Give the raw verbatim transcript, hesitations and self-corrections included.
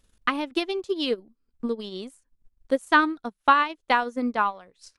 I have given to you, Louise, the sum of five thousand dollars.